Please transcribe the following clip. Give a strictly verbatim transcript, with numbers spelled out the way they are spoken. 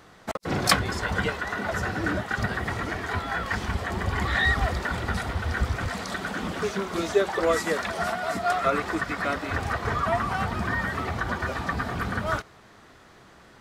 Itu Rusia Kroasia sekaligus di Kadi.